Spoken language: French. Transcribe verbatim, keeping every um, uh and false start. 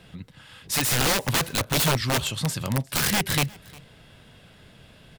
C'est, c'est vraiment, en fait, la position de joueur sur cent, c'est vraiment très très